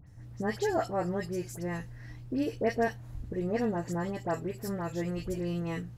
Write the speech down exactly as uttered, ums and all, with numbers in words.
Сначала в одно действие, и это примерно знание таблицы умножения и деления.